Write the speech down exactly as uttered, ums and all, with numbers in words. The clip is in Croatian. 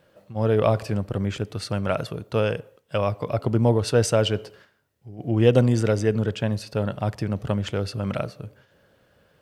moraju aktivno promišljati o svojem razvoju. To je, evo, ako, ako bi mogao sve sažeti u, u jedan izraz, jednu rečenicu, to je aktivno promišljaju o svojem razvoju.